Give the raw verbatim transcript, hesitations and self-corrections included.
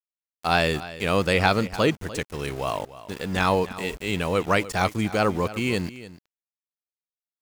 I, you know, they haven't played particularly well. Now, it, you know, at right tackle, you've got a rookie, and